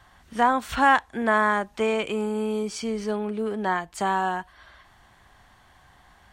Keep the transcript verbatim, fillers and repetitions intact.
Zaangfah na tein sizung luhnak ca.